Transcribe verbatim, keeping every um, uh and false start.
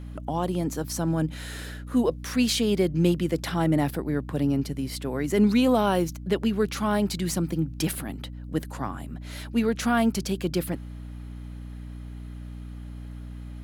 audience of someone who appreciated maybe the time and effort we were putting into these stories and realized that we were trying to do something different with crime. We were trying to take a different